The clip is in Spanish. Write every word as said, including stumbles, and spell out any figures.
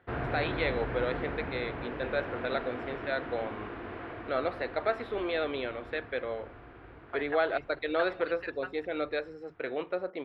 hasta ahí llego, pero hay gente que intenta despertar la conciencia con, no, no sé, capaz sí es un miedo mío, no sé, pero, pero igual, hasta que no despertas tu conciencia, no te haces esas preguntas a ti